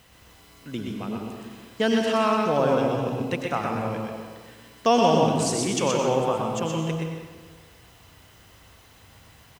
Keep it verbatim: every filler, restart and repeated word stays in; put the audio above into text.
憐憫，因他愛我們的大愛。當我們死在過犯中的